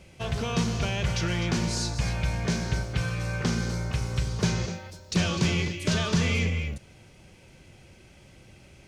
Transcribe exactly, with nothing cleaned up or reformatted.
Bad dreams.